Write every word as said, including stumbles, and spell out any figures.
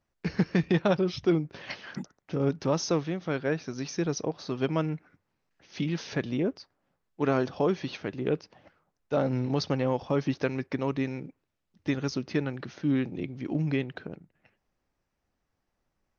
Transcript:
Ja, das stimmt. Du, du hast auf jeden Fall recht. Also ich sehe das auch so, wenn man viel verliert oder halt häufig verliert, dann muss man ja auch häufig dann mit genau den, den resultierenden Gefühlen irgendwie umgehen können.